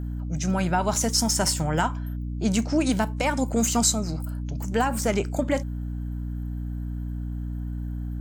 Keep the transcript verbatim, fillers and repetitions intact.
Ou du moins, il va avoir cette sensation-là. Et du coup, il va perdre confiance en vous. Donc là, vous allez complètement